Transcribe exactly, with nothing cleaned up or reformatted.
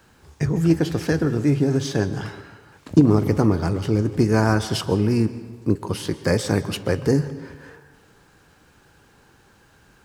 Εγώ βγήκα στο θέατρο το δύο χιλιάδες ένα. Ήμουν αρκετά μεγάλος, δηλαδή πήγα στη σχολή είκοσι τέσσερα είκοσι πέντε.